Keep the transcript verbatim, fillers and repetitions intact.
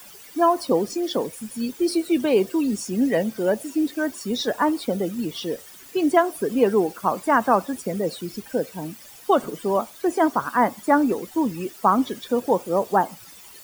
要求新手司机必须具备注意行人和自行车骑士安全的意识，并将此列入考驾照之前的学习课程。霍楚说，这项法案将有助于防止车祸和晚